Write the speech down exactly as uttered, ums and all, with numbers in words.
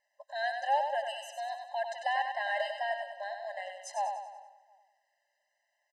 आन्ध्र प्रदेशमा अटला टाढेका रूपमा मनाइन्छ।